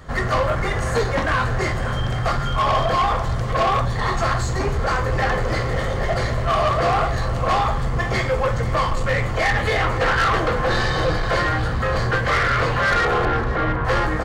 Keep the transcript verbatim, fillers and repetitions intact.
You know I've been singing out there. Uh, uh, uh, try to sleep like a daddy. Uh, uh, uh, now give me what you want, man. Get it down now.